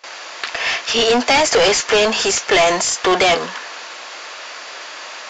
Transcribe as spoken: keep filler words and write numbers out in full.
He intends to explain his plans to them.